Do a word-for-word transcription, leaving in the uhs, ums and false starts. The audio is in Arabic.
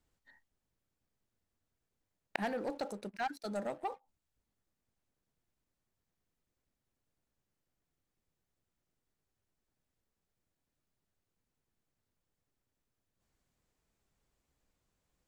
هل القطة كنت بتعرف تدربها؟